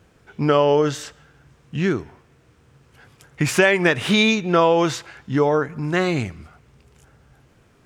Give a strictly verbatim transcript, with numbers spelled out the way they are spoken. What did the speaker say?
knows you. He's saying that he knows your name.